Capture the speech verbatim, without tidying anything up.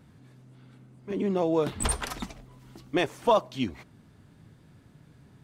Man, you know what? Man, fuck you.